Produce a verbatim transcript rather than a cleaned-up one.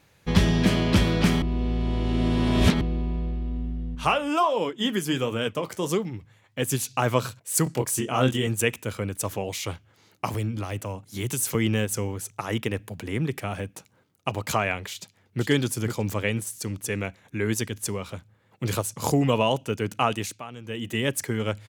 Hallo, ich bin's wieder, der Doktor Summ. Es ist einfach super gewesen, all die Insekten können zu erforschen. Auch wenn leider jedes von ihnen so ein eigenes Problem hat. Aber keine Angst, wir gehen zu der Konferenz, um zusammen Lösungen zu suchen. Und ich kann es kaum erwarten, dort all die spannenden Ideen zu hören,